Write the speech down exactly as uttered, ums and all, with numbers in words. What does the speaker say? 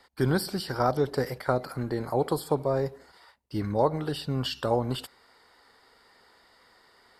Genüsslich radelte Eckhart an den Autos vorbei, die im morgendlichen Stau nicht